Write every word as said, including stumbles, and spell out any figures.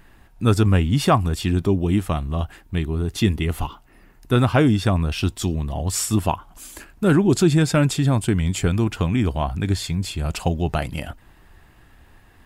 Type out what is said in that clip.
那这每一项呢，其实都违反了美国的间谍法。但是还有一项呢是阻挠司法。那如果这些三十七项罪名全都成立的话，那个刑期啊超过百年。